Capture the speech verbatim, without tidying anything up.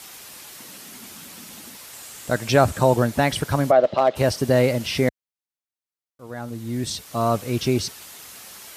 Doctor Jeff Colgren, thanks for coming by the podcast today and sharing around the use of H A C